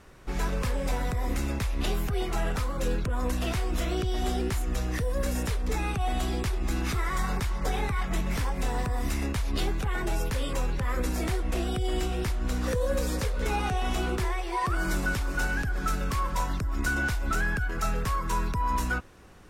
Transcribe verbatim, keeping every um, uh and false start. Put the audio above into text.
If we were only broken dreams, who's to blame? How will I recover? You promised we were bound to be. Who's to blame but you?